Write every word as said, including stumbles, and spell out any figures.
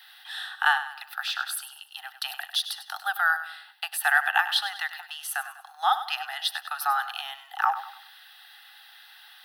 Um, you can for sure see, you know, damage to the liver, et cetera. But actually, there can be some lung damage that goes on in alcohol.